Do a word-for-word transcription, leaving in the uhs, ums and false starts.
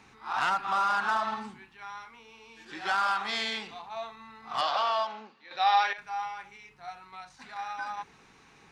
आत्मानं सृजामि अहं यदा यदा हि धर्मस्य